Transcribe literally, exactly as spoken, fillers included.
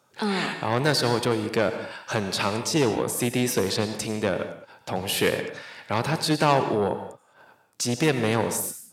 嗯，然后那时候就一个很常借我 C D 随身听的同学，然后他知道我即便没有